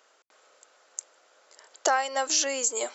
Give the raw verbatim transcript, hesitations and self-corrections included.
тайна в жизни